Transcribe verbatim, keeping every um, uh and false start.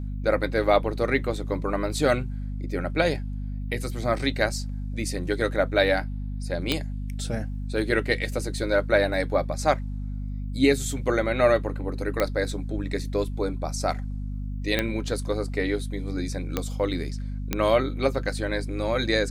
De repente va a Puerto Rico, se compra una mansión y tiene una playa. Estas personas ricas dicen, yo quiero que la playa sea mía. Sí. O sea, yo quiero que esta sección de la playa nadie pueda pasar. Y eso es un problema enorme porque en Puerto Rico las playas son públicas y todos pueden pasar. Tienen muchas cosas que ellos mismos le dicen los holidays. No las vacaciones, no el día de